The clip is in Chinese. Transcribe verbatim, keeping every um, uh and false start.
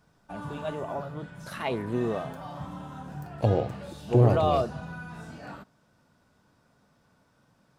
说应该就是奥兰多太热了。哦，多少度？